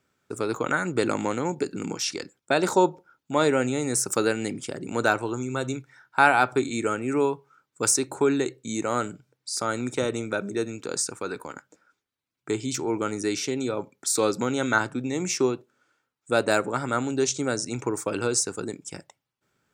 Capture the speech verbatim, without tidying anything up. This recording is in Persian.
استفاده کنن بلا مانع و بدون مشکل. ولی خب ما ایرانی‌ها این استفاده رو نمی‌کردیم. ما در واقع می‌اومدیم هر اپ ایرانی رو واسه کل ایران ساین می‌کردیم و میدادیم تا استفاده کنن. به هیچ ارگانیزیشن یا سازمانی هم محدود نمی‌شد و در واقع هممون داشتیم از این پروفایل‌ها استفاده می‌کردیم.